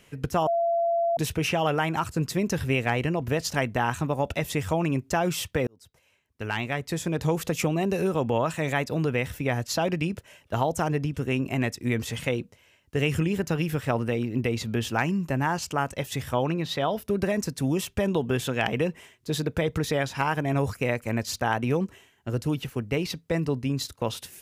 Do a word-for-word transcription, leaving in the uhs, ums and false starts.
Het betaalt de speciale lijn achtentwintig weer rijden op wedstrijddagen waarop F C Groningen thuis speelt. De lijn rijdt tussen het hoofdstation en de Euroborg en rijdt onderweg via het Zuiderdiep, de halte aan de Diepering en het U M C G. De reguliere tarieven gelden in deze buslijn. Daarnaast laat F C Groningen zelf door Drenthe Tours pendelbussen rijden tussen de P plus R's Haren en Hoogkerk en het stadion. Een retourtje voor deze pendeldienst kost